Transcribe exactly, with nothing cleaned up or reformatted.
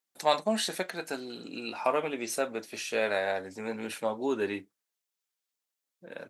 أنتم ما عندكمش فكرة ال الحرامي اللي بيثبّت في الشارع يعني دي م مش موجودة دي.